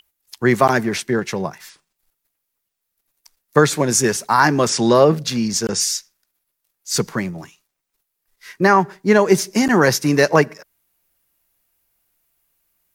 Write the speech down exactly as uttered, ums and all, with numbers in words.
revive your spiritual life. First one is this: I must love Jesus supremely. Now, you know, it's interesting that like